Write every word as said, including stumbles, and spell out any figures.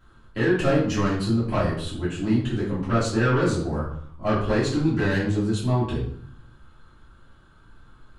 Airtight joints in the pipes which lead to the compressed air reservoir are placed in the bearings of this mounting.